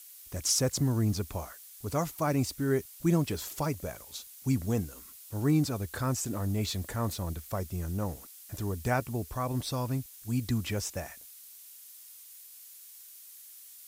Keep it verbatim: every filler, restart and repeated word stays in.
that sets Marines apart. With our fighting spirit, we don't just fight battles, we win them. Marines are the constant our nation counts on to fight the unknown. And through adaptable problem solving, we do just that.